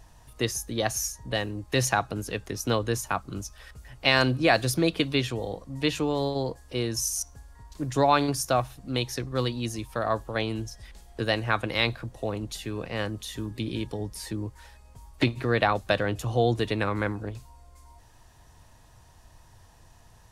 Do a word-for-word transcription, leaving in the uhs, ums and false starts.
this yes, then this happens. If this no, this happens. And yeah, just make it visual. Visual is drawing stuff makes it really easy for our brains to then have an anchor point to and to be able to figure it out better and to hold it in our memory.